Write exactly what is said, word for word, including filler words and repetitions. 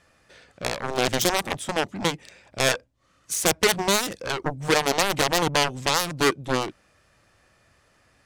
Euh, on n'avait jamais entendu ça non plus, mais euh, ça permet euh, au gouvernement, en gardant les bords ouverts, de, de